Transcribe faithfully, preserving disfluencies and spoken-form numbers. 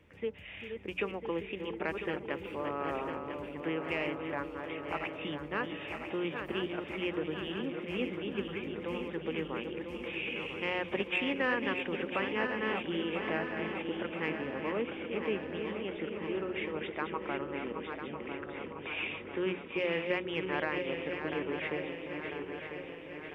причем около семи процентов выявляется активно, то есть при обследовании лиц без видимых симптомов заболевания. Причина нам тоже понятна, и это в принципе прогнозировалось, это изменение циркулирующего штамма коронавируса. То есть замена ранее циркулирующей